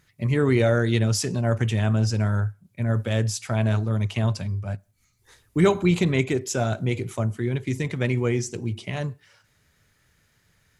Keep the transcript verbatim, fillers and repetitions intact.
And here we are, you know, sitting in our pajamas in our in our beds trying to learn accounting. But we hope we can make it uh, make it fun for you. And if you think of any ways that we can